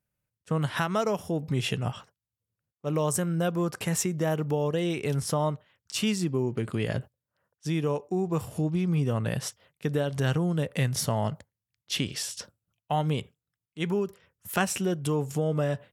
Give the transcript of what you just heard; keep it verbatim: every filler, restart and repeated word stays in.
چون همه را خوب می شناخت و لازم نبود کسی درباره انسان چیزی به او بگوید، زیرا او به خوبی می دانست که در درون انسان چیست. آمین. این بود فصل دوم